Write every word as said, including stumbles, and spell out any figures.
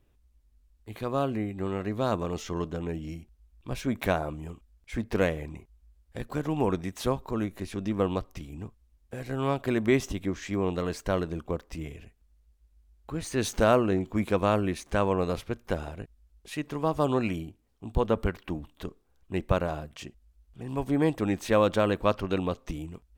I cavalli non arrivavano solo da Neuilly, ma sui camion, sui treni, e quel rumore di zoccoli che si udiva al mattino erano anche le bestie che uscivano dalle stalle del quartiere. Queste stalle in cui i cavalli stavano ad aspettare si trovavano lì, un po' dappertutto, nei paraggi. Il movimento iniziava già alle quattro del mattino